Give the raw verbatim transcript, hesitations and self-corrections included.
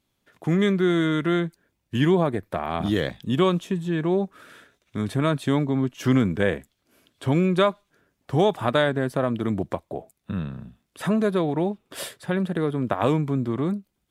국민들을 위로하겠다. 예. 이런 취지로 재난지원금을 주는데 정작 더 받아야 될 사람들은 못 받고 음. 상대적으로 살림살이가 좀 나은 분들은